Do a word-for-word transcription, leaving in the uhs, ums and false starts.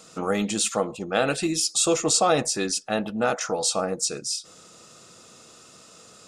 ranges from humanities, social sciences, and natural sciences.